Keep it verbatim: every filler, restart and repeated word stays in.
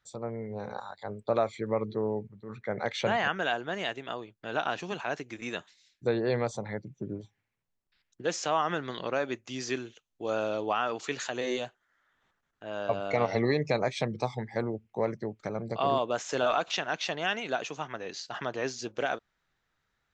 مثلا آه، كان طالع فيه برضو بدور كان اكشن لا يا حلو. عم، الالماني قديم قوي، لا اشوف الحاجات الجديده. زي ايه مثلا حاجات الجديدة؟ لسه هو عامل من قريب الديزل و... وع- وفي الخليه. طب كانوا اه. حلوين؟ كان الاكشن بتاعهم حلو والكواليتي والكلام ده كله؟ آه، بس لو اكشن اكشن يعني، لا شوف احمد عز، احمد عز برقبه